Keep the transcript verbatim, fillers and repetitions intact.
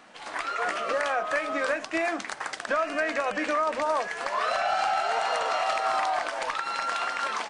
Yeah, thank you. Let's give George Baker a big round of applause.